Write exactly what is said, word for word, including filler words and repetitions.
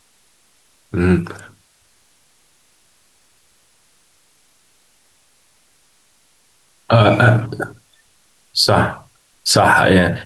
مم. آه آه. صح. صح يعني.